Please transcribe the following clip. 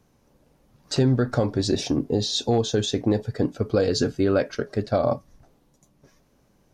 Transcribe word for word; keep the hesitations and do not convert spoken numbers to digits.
Timbre composition is also significant for players of the electric guitar.